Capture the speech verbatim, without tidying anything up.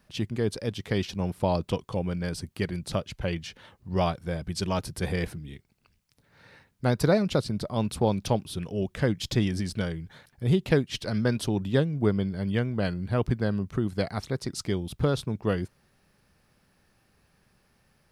You can go to education on fire dot com and there's a get in touch page right there. I'd be delighted to hear from you. Now, today I'm chatting to Antoine Thompson, or Coach T as he's known, and he coached and mentored young women and young men, helping them improve their athletic skills, personal growth,